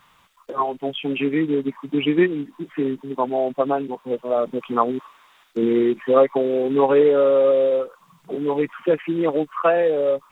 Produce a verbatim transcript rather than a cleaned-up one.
euh, en tension de G V, de, de foot de G V. Du coup, c'est, c'est vraiment pas mal pour la, pour la route. Et c'est vrai qu'on aurait, euh, on aurait tout à finir au frais. Euh,